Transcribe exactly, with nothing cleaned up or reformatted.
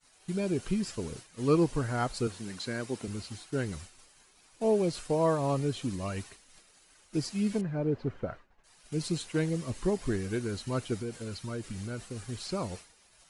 He met it peacefully, a little perhaps as an example to Missus Stringham. Oh, as far on as you like. This even had its effect. Missus Stringham appropriated as much of it as might be meant for herself,